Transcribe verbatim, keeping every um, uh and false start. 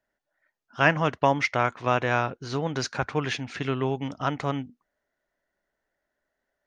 Reinhold Baumstark war der Sohn des katholischen Philologen Anton